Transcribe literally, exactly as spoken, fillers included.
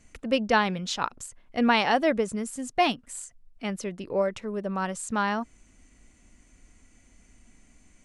the big diamond shops, and my other business is banks," answered the orator with a modest smile.